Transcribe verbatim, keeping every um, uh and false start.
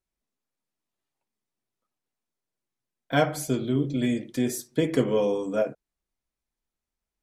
Absolutely despicable, that